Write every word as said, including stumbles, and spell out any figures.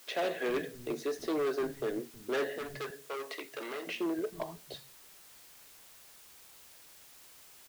Childhood, existing within him, led him to the poetic dimension in art.